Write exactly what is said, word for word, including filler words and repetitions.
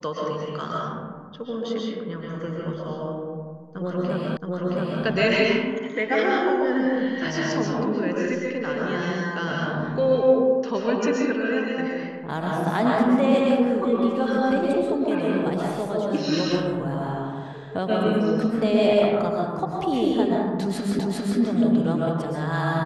넣으니까 조금씩 그냥 물을 넣어서 난 그렇게 난 그렇게 그러니까 내 내가 하는 거는 사실 정통 레시피는 아니야. 꼭 더블 체크를 해야 돼. 알았어. 아니 근데 그 네가 그때 해줬던 게 너무 맛있어가지고 물어보는 거야. 그래가지고 근데 아까 그 커피 한 두 스푼 두 스푼 정도 넣으라고 했잖아.